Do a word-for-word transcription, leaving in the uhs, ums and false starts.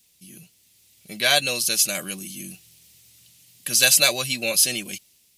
you. And God knows that's not really you. Because that's not what he wants anyway.